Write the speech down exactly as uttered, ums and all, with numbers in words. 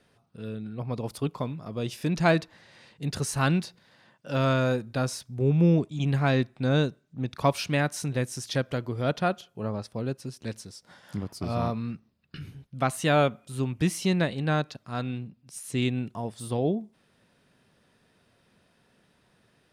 äh, nochmal drauf zurückkommen. Aber ich finde halt interessant, äh, dass Momo ihn halt, ne, mit Kopfschmerzen letztes Chapter gehört hat. Oder was, vorletztes? Letztes. Letztes, ähm, ja. Was ja so ein bisschen erinnert an Szenen auf Zou.